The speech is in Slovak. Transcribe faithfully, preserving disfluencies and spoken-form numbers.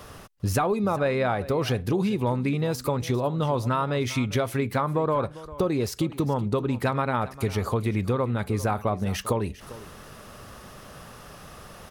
Zaujímavé je aj to, že druhý v Londýne skončil omnoho známejší Geoffrey Camboror, ktorý je s Kiptumom dobrý kamarát, keďže chodili do rovnakej základnej školy.